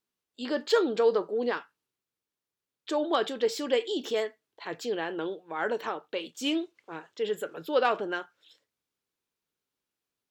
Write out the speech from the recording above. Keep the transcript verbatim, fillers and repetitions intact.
一个郑州的姑娘，周末就这休这一天，她竟然能玩了趟北京啊，这是怎么做到的呢？